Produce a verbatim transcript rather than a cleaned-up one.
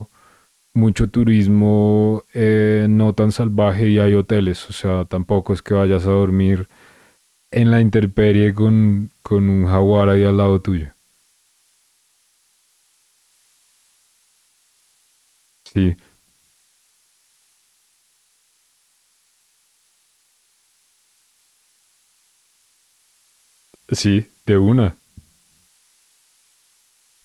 mucho turismo eh, no tan salvaje y hay hoteles, o sea, tampoco es que vayas a dormir en la intemperie con, con un jaguar ahí al lado tuyo. Sí, sí, de una.